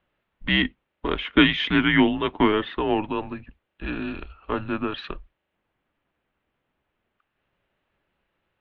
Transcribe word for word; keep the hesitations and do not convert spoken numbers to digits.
Bir başka işleri yoluna koyarsa oradan da e, halledersen.